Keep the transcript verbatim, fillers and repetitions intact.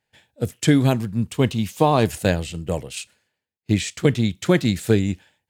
of two hundred twenty-five thousand dollars. His twenty twenty fee